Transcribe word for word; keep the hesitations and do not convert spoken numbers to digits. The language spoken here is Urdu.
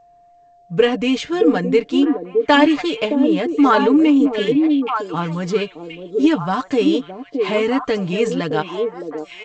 برہدیشور مندر کی تاریخی اہمیت معلوم نہیں تھی اور مجھے یہ واقعی حیرت انگیز لگا۔